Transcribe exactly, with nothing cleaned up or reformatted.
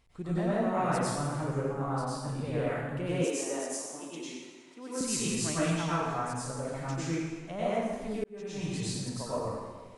could a man rise one hundred miles in the air and gaze at its longitude, he would see the strange outlines of the country and feel changes in its color.